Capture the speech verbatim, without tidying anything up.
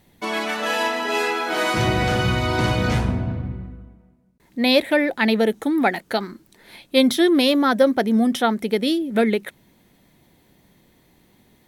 நேயர்கள் அனைவருக்கும் வணக்கம். இன்று மே மாதம் பதிமூன்றாம் திகதி வெள்ளி.